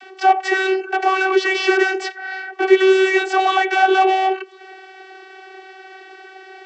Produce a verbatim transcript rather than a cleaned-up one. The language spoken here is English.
Top ten, I probably wish I shouldn't. Maybe losing someone like that, I won't.